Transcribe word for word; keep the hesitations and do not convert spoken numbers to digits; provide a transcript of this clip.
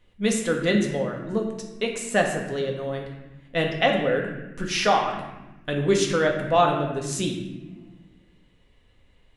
Mister Dinsmore looked excessively annoyed, and Edward, shocked, and wished her at the bottom of the sea.